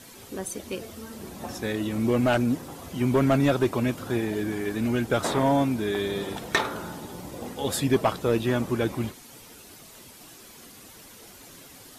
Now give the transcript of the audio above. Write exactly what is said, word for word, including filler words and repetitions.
Bah, c'était... C'est une bonne, man... une bonne manière de connaître de, de nouvelles personnes, de... aussi de partager un peu la culture.